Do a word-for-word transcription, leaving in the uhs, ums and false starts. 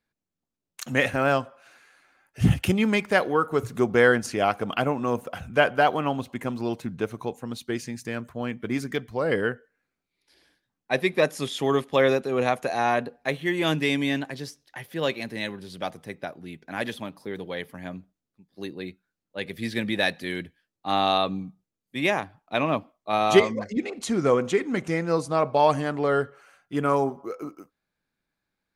Man, well, can you make that work with Gobert and Siakam? I don't know if that, that one almost becomes a little too difficult from a spacing standpoint, but he's a good player. I think that's the sort of player that they would have to add. I hear you on Damian. I just, I feel like Anthony Edwards is about to take that leap, and I just want to clear the way for him completely. Like, if he's going to be that dude. Um, but yeah, I don't know. Um, Jaden, you need two, though, and Jaden McDaniels is not a ball handler. You know,